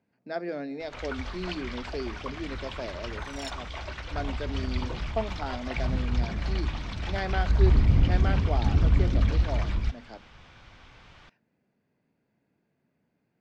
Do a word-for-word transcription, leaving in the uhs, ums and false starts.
ณ ปัจจุบันนี้เนี่ยคนที่อยู่ในสื่อคนที่อยู่ในกระแสอะไรพวกนี้ครับมันจะมีช่องทางในการดำเนินงานที่ง่ายมากขึ้นง่ายมากกว่าเมื่อเทียบกับเมื่อก่อนนะครับ